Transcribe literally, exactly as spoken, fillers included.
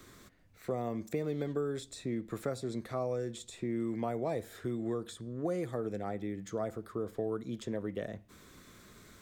From family members to professors in college to my wife, who works way harder than I do to drive her career forward each and every day.